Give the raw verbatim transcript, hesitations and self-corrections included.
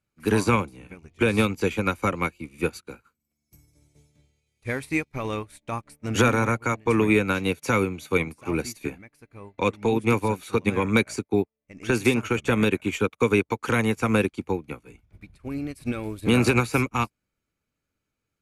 Gryzonie, pleniące się na farmach i w wioskach. Jararaca poluje na nie w całym swoim królestwie. Od południowo-wschodniego Meksyku przez większość Ameryki Środkowej po kraniec Ameryki Południowej. Między nosem a